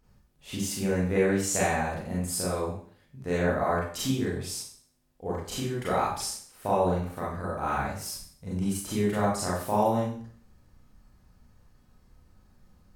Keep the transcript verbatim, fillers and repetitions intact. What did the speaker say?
She's feeling very sad, and so there are tears or teardrops falling from her eyes. And these teardrops are falling